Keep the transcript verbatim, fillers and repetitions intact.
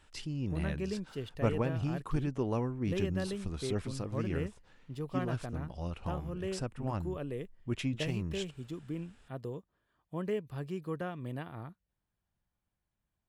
teen heads, but when he quitted the lower regions for the surface of the earth, he left them all at home except one, which he changed.